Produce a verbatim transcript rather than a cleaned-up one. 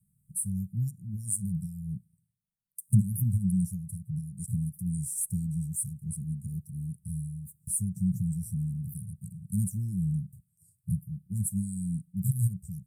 So, like, what was it about? And oftentimes in the show I talk about these kind of three stages or cycles that we go through of searching, transitioning, and developing. And it's really a loop. Like, once we, we kind of hit a plateau